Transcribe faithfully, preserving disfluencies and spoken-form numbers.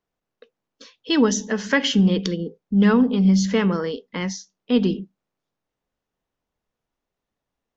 He was affectionately known in his family as "Eddie".